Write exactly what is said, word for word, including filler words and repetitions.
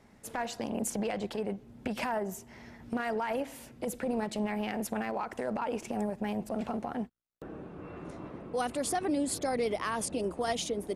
Especially needs to be educated because my life is pretty much in their hands when I walk through a body scanner with my insulin pump on. Well, after seven News started asking questions, the